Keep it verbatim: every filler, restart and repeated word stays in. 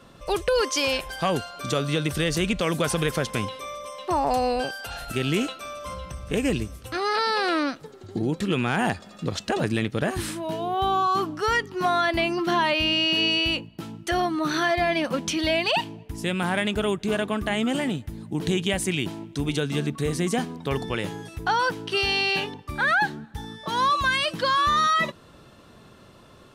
उठूचे how जल्दी जल्दी fresh है कि तळु आस ब्रेकफास्ट पई हो गेली ए गेली उठ लो माँ दसटा बजलानी परा गुड मॉर्निंग भाई तो महारानी उठिलेनी से महारानी कर उठिवार कोन टाइम हेलानी उठे की आसिली तू भी जल्दी जल्दी फ्रेश हो जा तळक पळे ओके